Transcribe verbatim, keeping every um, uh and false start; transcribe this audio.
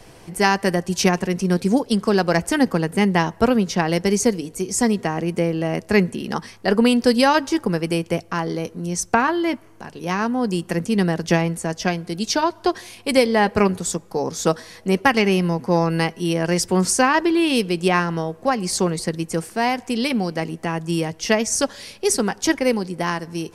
Realizzata da T C A Trentino tivù in collaborazione con l'azienda provinciale per i servizi sanitari del Trentino. L'argomento di oggi, come vedete alle mie spalle, parliamo di Trentino Emergenza centodiciotto e del pronto soccorso. Ne parleremo con i responsabili, vediamo quali sono i servizi offerti, le modalità di accesso, insomma cercheremo di darvi